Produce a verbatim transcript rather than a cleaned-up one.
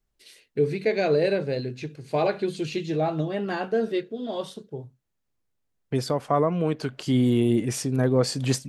Eu vi que a galera, velho, tipo, fala que o sushi de lá não é nada a ver com o nosso, pô. O pessoal fala muito que esse negócio de